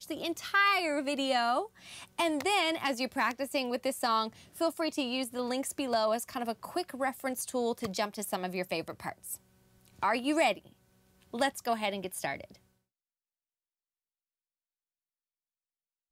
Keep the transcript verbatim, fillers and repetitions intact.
the entire video. And then as you're practicing with this song, feel free to use the links below as kind of a quick reference tool to jump to some of your favorite parts. Are you ready? Let's go ahead and get started.